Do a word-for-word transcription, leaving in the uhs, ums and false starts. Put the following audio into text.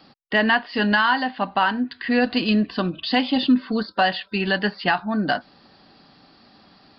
Der nationale Verband kürte ihn zum tschechischen Fußballspieler des Jahrhunderts.